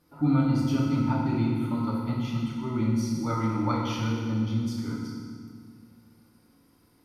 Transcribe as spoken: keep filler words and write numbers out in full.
A woman is jumping happily in front of ancient ruins wearing a white shirt and jean skirt.